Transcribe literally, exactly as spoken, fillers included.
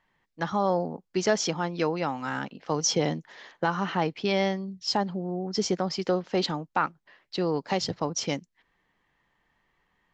然后比较喜欢游泳啊、浮潜，然后海边、珊瑚这些东西都非常棒，就开始浮潜。